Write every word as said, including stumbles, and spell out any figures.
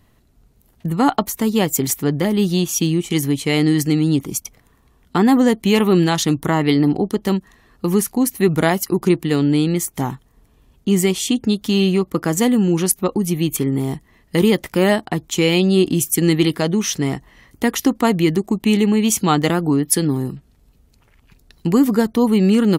Два обстоятельства дали ей сию чрезвычайную знаменитость. Она была первым нашим правильным опытом в искусстве брать укрепленные места. И защитники ее показали мужество удивительное, редкое, отчаяние истинно великодушное, так что победу купили мы весьма дорогою ценою. Быв готовы мирно